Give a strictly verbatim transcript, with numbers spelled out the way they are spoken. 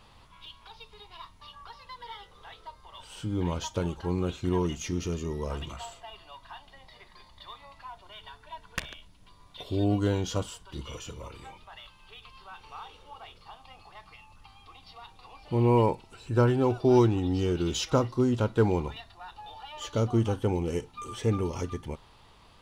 すぐ真下にこんな広い駐車場があります。高原シャツっていう会社があるよ。この左の方に見える四角い建物、四角い建物へ線路が入っててます。